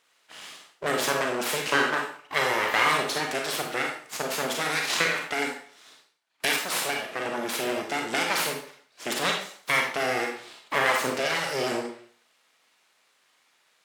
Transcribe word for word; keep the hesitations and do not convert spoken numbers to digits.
Men som man måske klapper, øh, bare en ting, det er som det, som, som slet ikke har det efterslag, eller man vil sige, den legacy, synes du ikke, at øh, at være funderet i en